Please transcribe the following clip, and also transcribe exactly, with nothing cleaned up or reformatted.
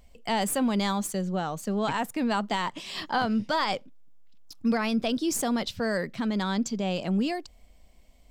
uh, someone else as well. So we'll ask him about that. Um, but Brian, thank you so much for coming on today. And we are